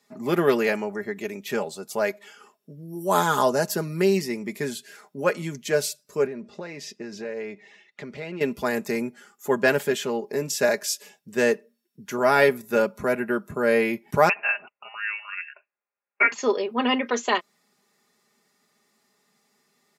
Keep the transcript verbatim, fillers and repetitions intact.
literally, I'm over here getting chills. It's like, wow, that's amazing, because what you've just put in place is a companion planting for beneficial insects that drive the predator-prey process. Absolutely, one hundred percent.